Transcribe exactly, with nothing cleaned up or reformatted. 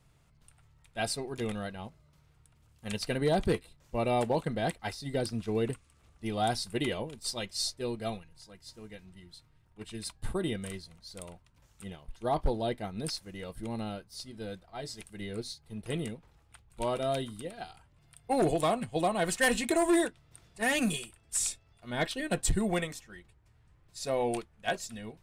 That's what we're doing right now. And it's going to be epic. But uh, welcome back. I see you guys enjoyed the last video. It's like still going. It's like still getting views, which is pretty amazing. So, you know, drop a like on this video if you want to see the Isaac videos continue. But, uh, yeah. Oh, hold on. Hold on. I have a strategy. Get over here. Dang it. I'm actually on a two winning streak. So, that's new.